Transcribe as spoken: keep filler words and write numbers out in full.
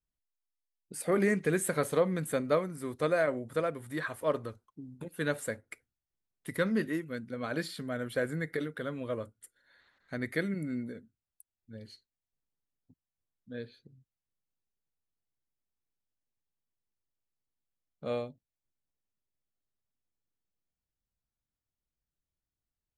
مسحول ايه؟ انت لسه خسران من سان داونز وطالع وطالع بفضيحه في ارضك وجون في نفسك. تكمل ايه؟ ما لا معلش، ما انا مش عايزين نتكلم كلام غلط. هنتكلم. ماشي. ماشي. اه.